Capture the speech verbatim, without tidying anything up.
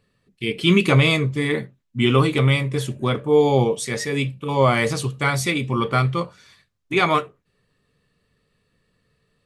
que químicamente, biológicamente, su cuerpo se hace adicto a esa sustancia y por lo tanto, digamos,